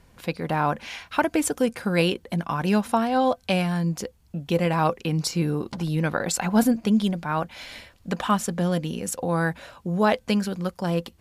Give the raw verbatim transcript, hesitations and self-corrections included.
figured out how to basically create an audio file and get it out into the universe. I wasn't thinking about the possibilities or what things would look like